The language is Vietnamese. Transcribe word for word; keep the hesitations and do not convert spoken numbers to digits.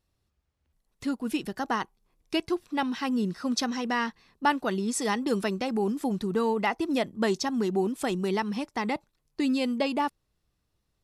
Thưa quý vị và các bạn, kết thúc năm hai nghìn không trăm hai mươi ba, Ban Quản lý Dự án Đường vành đai bốn vùng thủ đô đã tiếp nhận bảy trăm mười bốn phẩy mười lăm héc ta đất. Tuy nhiên, đây đa